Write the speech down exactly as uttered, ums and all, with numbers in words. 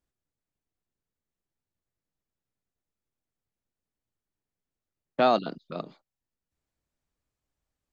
فعلا فعلا.